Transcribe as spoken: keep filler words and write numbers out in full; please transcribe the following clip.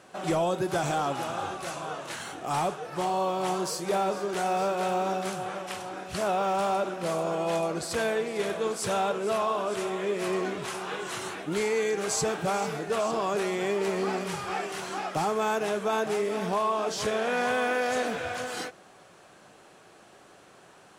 یاد دهم عباس یزنه کردار سید و سرداری میر و سپهداری قمر بنی هاشم